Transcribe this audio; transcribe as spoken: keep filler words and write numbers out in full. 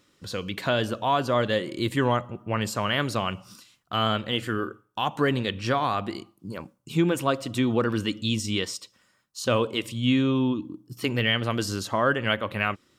So because the odds are that if you're wanting to sell on Amazon, um, and if you're operating a job, you know, humans like to do whatever's the easiest. So if you think that your Amazon business is hard and you're like, okay, now